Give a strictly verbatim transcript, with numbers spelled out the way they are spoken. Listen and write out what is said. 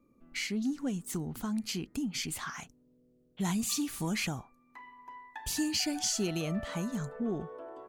十一位祖方指定食材：兰溪佛手、天山雪莲培养物、